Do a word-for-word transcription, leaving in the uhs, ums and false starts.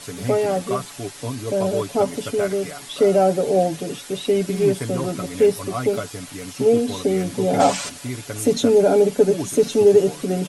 bayağı bir e, tartışmalı şeyler de oldu. İşte şeyi biliyorsunuz, Facebook'un neyin şeyiydi ya, seçimleri, Amerika'daki seçimleri etkilemiş